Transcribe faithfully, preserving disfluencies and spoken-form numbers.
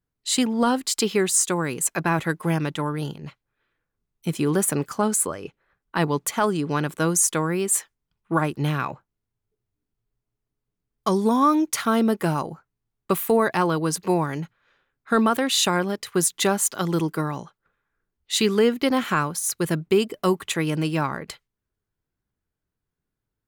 She loved to hear stories about her Grandma Doreen. If you listen closely, I will tell you one of those stories right now. A long time ago, before Ella was born, her mother Charlotte was just a little girl. She lived in a house with a big oak tree in the yard.